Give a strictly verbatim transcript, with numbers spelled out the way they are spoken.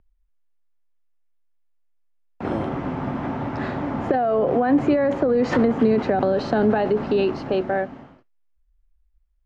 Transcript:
So once your solution is neutral, as shown by the pH paper,